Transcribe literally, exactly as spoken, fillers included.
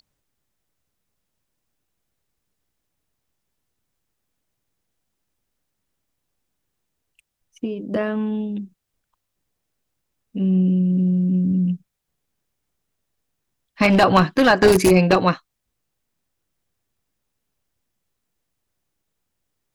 Thì đang ừm, hành động à? Tức là từ chỉ hành động à?